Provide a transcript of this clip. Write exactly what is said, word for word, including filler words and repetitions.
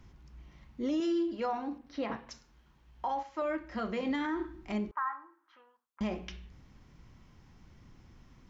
Lee Yong-Kiat, Ofer Kavena, and Tan Chee Teck.